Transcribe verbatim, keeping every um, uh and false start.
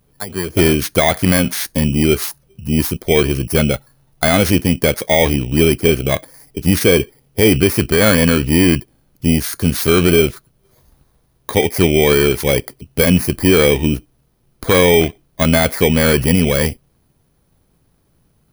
I agree with his that. documents and do you, do you support his agenda? I honestly think that's all he really cares about. If you said, hey, Bishop Barron interviewed these conservative culture warriors like Ben Shapiro, who's pro-unnatural marriage anyway,